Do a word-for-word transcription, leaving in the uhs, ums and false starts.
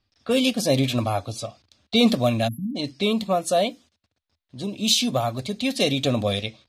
कहिलेको चाहिँ रिटर्न भएको छ टेन्थ भनिरहेको टेन्थमा चाहिँ जुन इस्यु भएको थियो त्यो चाहिँ रिटर्न भयो रे